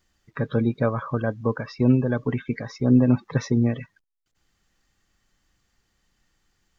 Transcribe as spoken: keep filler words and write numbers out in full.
católica bajo la advocación de la purificación de Nuestra Señora.